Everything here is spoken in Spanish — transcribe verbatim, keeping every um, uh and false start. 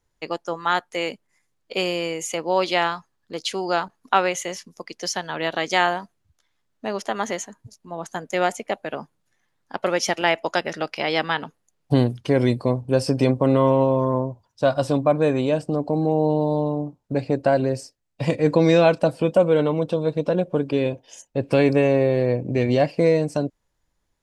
agrego tomate, eh, cebolla, lechuga, a veces un poquito de zanahoria rallada. Me gusta más esa, es como bastante básica, pero aprovechar la época que es lo que hay a mano. Mm, qué rico. Yo hace tiempo no, o sea, hace un par de días no como vegetales. He comido harta fruta, pero no muchos vegetales porque estoy de, de viaje en Santiago.